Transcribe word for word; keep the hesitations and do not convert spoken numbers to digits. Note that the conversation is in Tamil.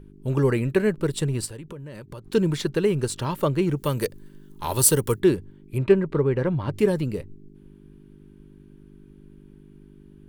உங்களோட இன்டர்நெட் பிரச்சனைய சரிபண்ண பத்து நிமிஷத்துல எங்க ஸ்டாஃப் அங்க இருப்பாங்க. அவசரப்பட்டு இன்டர்நெட் புரோவைடர மாத்திராதீங்க.